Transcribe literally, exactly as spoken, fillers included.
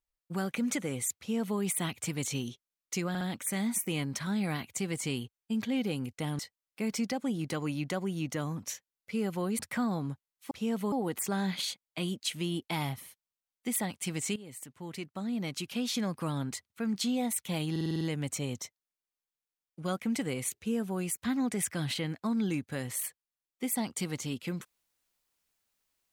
Welcome to this Peer Voice activity. To access the entire activity, including download, go to w w w dot peer voice dot com forward slash H V F. This activity is supported by an educational grant from G S K Limited. Welcome to this Peer Voice panel discussion on lupus. This activity can